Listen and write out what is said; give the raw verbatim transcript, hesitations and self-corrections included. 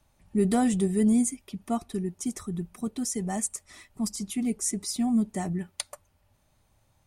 Le doge de Venise, qui porte le titre de protosébaste, constitue l'exception notable.